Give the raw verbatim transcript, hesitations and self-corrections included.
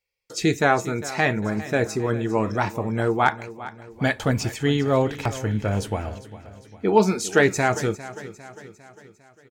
two thousand ten, when thirty-one-year-old Raphael Nowak met twenty-three-year-old Catherine Burswell. It wasn't straight out of